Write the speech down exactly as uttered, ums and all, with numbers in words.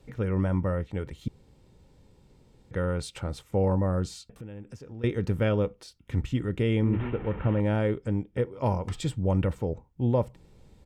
remember, you know, the Heat, Transformers, and as it later developed computer games mm-hmm. that were coming out, and it oh, it was just wonderful. Loved